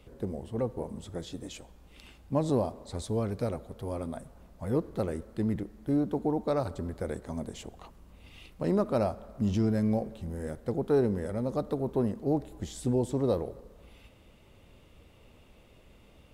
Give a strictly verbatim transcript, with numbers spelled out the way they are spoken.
でもおそらくは難しいでしょう。まずは誘われたら断らない、迷ったら行ってみるというところから始めたらいかがでしょうか。まあ、今からにじゅうねんご、君はやったことよりもやらなかったことに大きく失望するだろう。